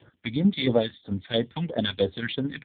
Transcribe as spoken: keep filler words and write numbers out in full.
beginnt jeweils zum Zeitpunkt einer Besselschen